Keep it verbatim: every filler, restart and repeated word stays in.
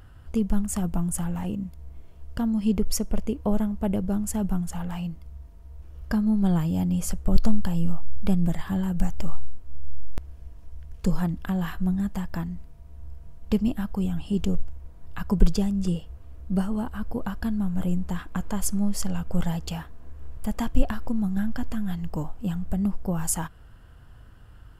di bangsa-bangsa lain. Kamu hidup seperti orang pada bangsa-bangsa lain. Kamu melayani sepotong kayu dan berhala batu. Tuhan Allah mengatakan, demi Aku yang hidup, Aku berjanji bahwa Aku akan memerintah atasmu selaku raja, tetapi Aku mengangkat tanganku yang penuh kuasa